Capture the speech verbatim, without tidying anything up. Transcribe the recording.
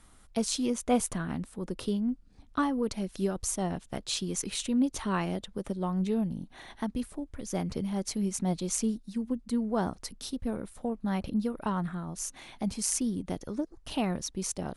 As she is destined for the king, I would have you observe that she is extremely tired with a long journey, and before presenting her to His Majesty, you would do well to keep her a fortnight in your own house, and to see that a little care is bestowed